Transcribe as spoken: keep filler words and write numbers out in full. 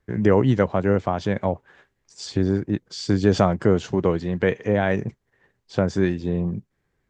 留意的话，就会发现哦，其实一世界上各处都已经被 A I 算是已经